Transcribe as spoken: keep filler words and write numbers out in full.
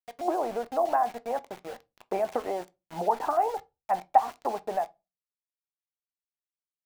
And really, there's no magic answer here. The answer is more time and faster within that